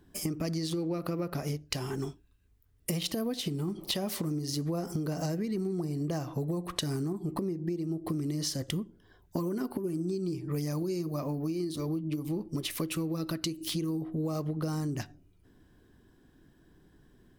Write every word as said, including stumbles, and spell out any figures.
empagi z'Obwakabaka ettaano. Ekitabo kino kyafulumizibwa nga abiri mu mwenda ogwokutaano nkumi bbiri mu kkumi n'esatu olunaku lwennyini lwe yaweebwa obuyinza obujjuvu mu kifo ky'Obwakatikkiro wa Buganda.